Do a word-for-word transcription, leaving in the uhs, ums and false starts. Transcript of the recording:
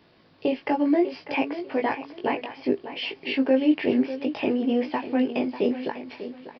If governments tax products like su- sugary drinks, they can reduce suffering and save lives.